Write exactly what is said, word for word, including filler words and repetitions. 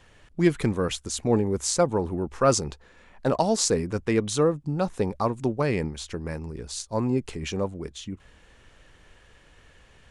We have conversed this morning with several who were present, and all say that they observed nothing out of the way in Mister Manlius on the occasion of which you